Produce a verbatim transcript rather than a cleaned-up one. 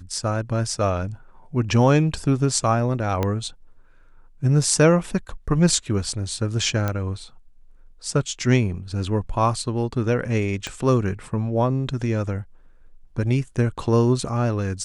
side by side, were joined through the silent hours in the seraphic promiscuousness of the shadows. Such dreams as were possible to their age floated from one to the other. Beneath their closed eyelids